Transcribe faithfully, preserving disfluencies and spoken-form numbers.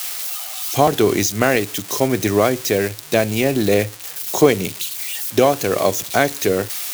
Pardo is married to comedy writer Danielle Koenig, daughter of actor